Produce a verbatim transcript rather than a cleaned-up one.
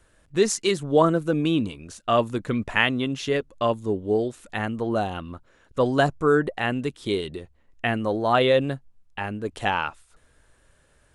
This is one of the meanings of the companionship of the wolf and the lamb, the leopard and the kid, and the lion and the calf.